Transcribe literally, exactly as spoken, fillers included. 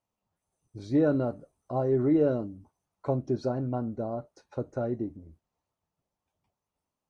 Zeinat Arian konnte sein Mandat verteidigen.